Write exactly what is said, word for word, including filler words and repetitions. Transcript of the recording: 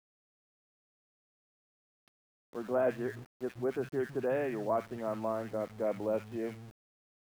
We're glad you're with us here today. You're watching online. God, God bless you.